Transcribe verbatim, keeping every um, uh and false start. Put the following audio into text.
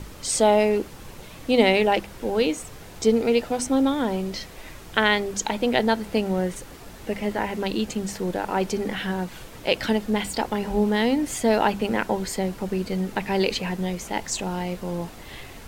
So, you know, like, boys didn't really cross my mind. And I think another thing was, because I had my eating disorder, I didn't have, it kind of messed up my hormones. So I think that also probably didn't, like, I literally had no sex drive or